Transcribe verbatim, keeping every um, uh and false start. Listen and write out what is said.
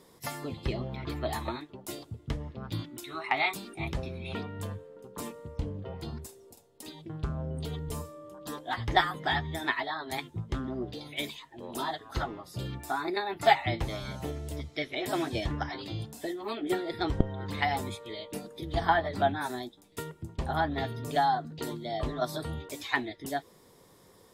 سكيورتي أو تعليق الأمان، بتروح على أكتيفيشن. راح تلاحظ طلعت لنا علامة إنه تفعيل مالك مخلص، فأنا مفعل التفعيل فما جاي يطلع لي. فالمهم لما يكون تحل المشكلة تلقى هذا البرنامج أو هذا الملف تلقاه بالوصف تحمله، تلقى